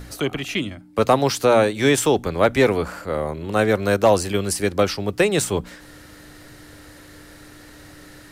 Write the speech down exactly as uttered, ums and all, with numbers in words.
С той причине. Потому что ю эс Open, во-первых, наверное, дал зеленый свет большому теннису.